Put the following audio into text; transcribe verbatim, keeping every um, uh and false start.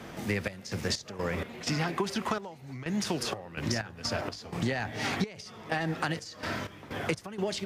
the events of this story. Yeah, it goes through quite a lot of mental torment yeah. in this episode. Yeah, yes, um, and it's it's funny watching